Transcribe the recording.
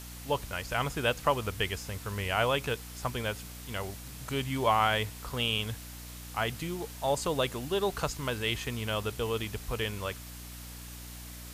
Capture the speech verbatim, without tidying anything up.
look nice. Honestly, that's probably the biggest thing for me. I like a, something that's, you know, good U I, clean. I do also like a little customization, you know, the ability to put in like